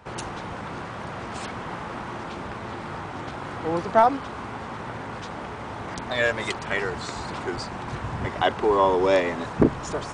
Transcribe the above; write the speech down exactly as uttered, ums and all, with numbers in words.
What was the problem? I gotta make it tighter because like I pull it all the way and it starts